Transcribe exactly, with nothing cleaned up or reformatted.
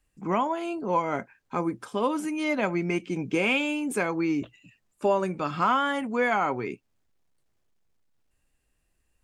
growing, or are we closing it? Are we making gains? Are we falling behind? Where are we?